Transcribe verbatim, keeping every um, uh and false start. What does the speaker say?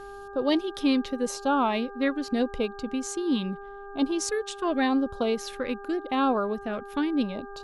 But when he came to the sty, there was no pig to be seen, and he searched all round the place for a good hour without finding it.